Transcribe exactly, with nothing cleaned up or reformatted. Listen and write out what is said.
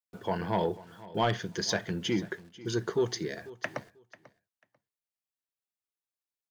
upon Hull, wife of the second Duke, was a courtier.